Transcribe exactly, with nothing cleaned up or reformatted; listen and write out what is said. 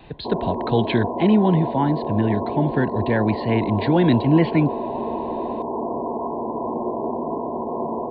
to pop culture. Anyone who finds familiar comfort, or dare we say it, enjoyment in listening